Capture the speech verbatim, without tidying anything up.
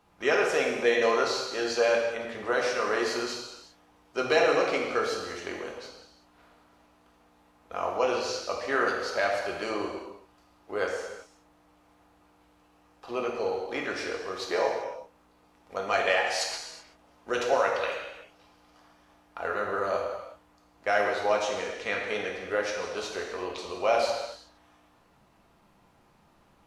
The other thing they notice is that in congressional races, the better looking person usually wins. Now, what does appearance have to do with political leadership or skill? One might ask, rhetorically. I remember a guy was watching a campaign in the congressional district a little to the west,